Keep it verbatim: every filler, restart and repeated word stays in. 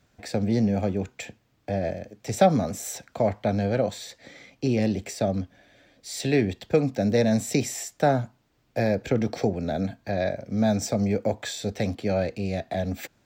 som vi nu har gjort eh, tillsammans, Kartan över oss, är liksom slutpunkten. Det är den sista eh, produktionen, eh, men som ju också, tänker jag, är en